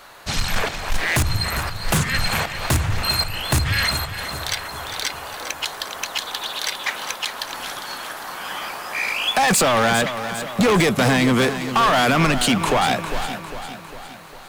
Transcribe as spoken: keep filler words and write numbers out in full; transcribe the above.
That's all right. You'll get the hang of it. All right, I'm gonna keep quiet.